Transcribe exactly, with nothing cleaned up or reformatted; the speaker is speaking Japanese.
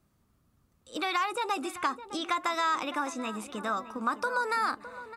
いろいろあるじゃないですか。言い方があれかもしれないですけど、こうまともな